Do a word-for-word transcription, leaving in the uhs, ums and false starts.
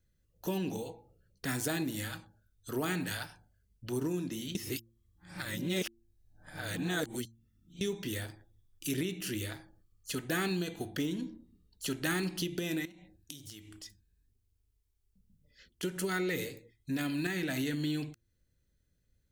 Kongo, Tanzania, Rwanda, Burundi, Ethiopia, Eritrea, Sudan me kupiny, Sudan ki bene Egypt. Tutwale nam Nile aye miyo